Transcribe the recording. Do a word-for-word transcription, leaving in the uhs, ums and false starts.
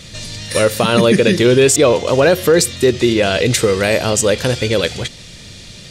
We're finally gonna do this. Yo, when I first did the uh, intro, right, I was like kind of thinking like, what